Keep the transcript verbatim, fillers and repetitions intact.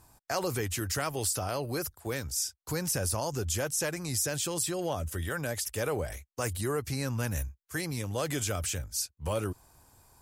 Elevate your travel style with Quince. Quince has all the jet-setting essentials you'll want for your next getaway, like European linen, premium luggage options, butter...